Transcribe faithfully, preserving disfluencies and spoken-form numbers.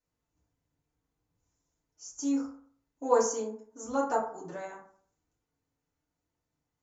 стих осень златокудрая